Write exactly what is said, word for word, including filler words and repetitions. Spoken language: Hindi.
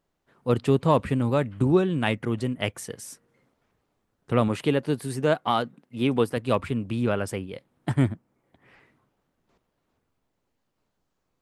और चौथा ऑप्शन होगा डुअल नाइट्रोजन एक्सेस। थोड़ा मुश्किल है तो तू सीधा आ, ये भी बोलता कि ऑप्शन बी वाला सही है।